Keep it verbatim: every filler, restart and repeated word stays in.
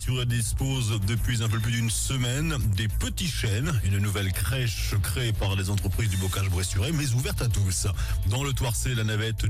Tours dispose depuis un peu plus d'une semaine des Petits Chênes, une nouvelle crèche créée par les entreprises du bocage bressurais, mais ouverte à tous. Dans le Toircé, la navette